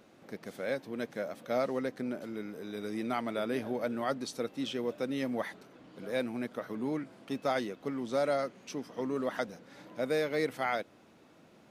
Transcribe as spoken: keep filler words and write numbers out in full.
ككفاءات، هناك أفكار، ولكن الذي نعمل عليه هو أن نعد استراتيجية وطنية موحدة. الآن هناك حلول قطاعية، كل وزارة تشوف حلول وحدها، هذا غير فعال.